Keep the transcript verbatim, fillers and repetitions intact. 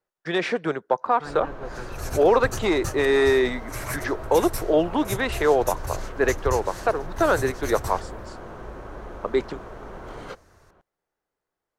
güneşe dönüp bakarsa oradaki e, gücü alıp olduğu gibi şeye odaklar, direktöre odaklar ve muhtemelen direktörü yakarsınız. Belki